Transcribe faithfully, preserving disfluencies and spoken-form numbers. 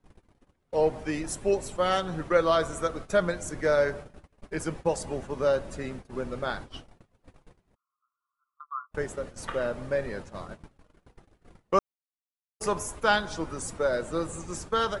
of the sports fan who realises that with ten minutes to go, it's impossible for their team to win the match. I faced that despair many a time. But substantial despair. There's a despair that